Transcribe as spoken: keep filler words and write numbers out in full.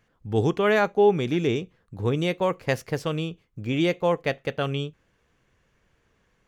বহুতৰে আকৌ মেলিলেই ঘৈণীয়েকৰ খেচখেচনি গিৰিয়েকৰ কেটকেটনি